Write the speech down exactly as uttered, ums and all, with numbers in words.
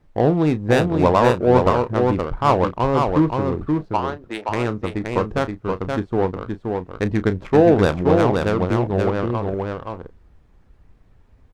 Only then will our order have the power unobtrusively to bind the hands of the protectors of disorder, and to control them without their being aware of it.